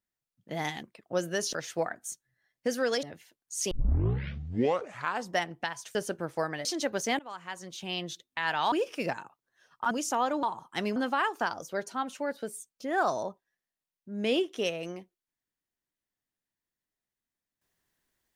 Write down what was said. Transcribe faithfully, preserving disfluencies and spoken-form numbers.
then was this for Schwartz. His relationship seemed what has been best. This a performance relationship with Sandoval hasn't changed at all. A week ago, um, we saw it a wall. I mean, when the Viall fouls, where Tom Schwartz was still making